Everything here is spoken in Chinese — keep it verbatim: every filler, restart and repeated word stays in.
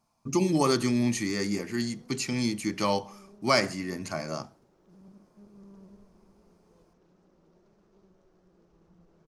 中国的军工企业也是一不轻易去招外籍人才的。